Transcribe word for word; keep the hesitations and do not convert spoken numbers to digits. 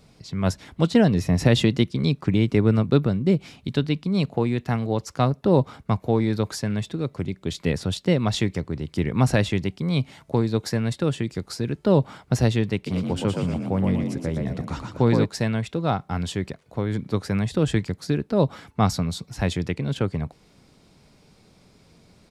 します。もちろんですね、最終的にクリエイティブの部分で意図的にこういう単語を使うと、まあ、こういう属性の人がクリックして、そしてまあ集客できる。まあ、最終的にこういう属性の人を集客すると、まあ、最終的にこう商品の購入率がいいなとか、こういう属性の人があの集客、こういう属性の人を集客すると、まあ、その最終的な商品の